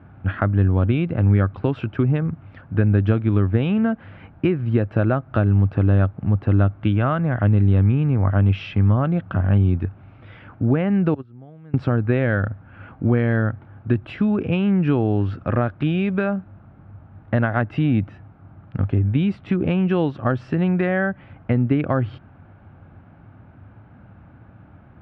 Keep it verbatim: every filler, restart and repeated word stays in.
حبل الوريد, and we are closer to him than the jugular vein. إذ يتلقى المتلقيان عن اليمين وعن الشمال قعيد. When those moments are there where the two angels Raqib and Atid, okay, these two angels are sitting there and they are